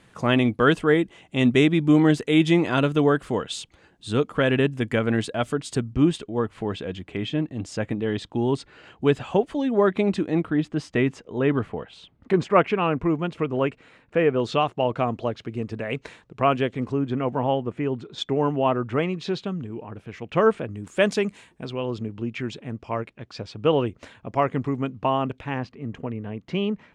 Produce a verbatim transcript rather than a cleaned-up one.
declining birth rate, and baby boomers aging out of the workforce. Zook credited the governor's efforts to boost workforce education in secondary schools with hopefully working to increase the state's labor force. Construction on improvements for the Lake Fayetteville softball complex begin today. The project includes an overhaul of the field's stormwater drainage system, new artificial turf, and new fencing, as well as new bleachers and park accessibility. A park improvement bond passed in twenty nineteen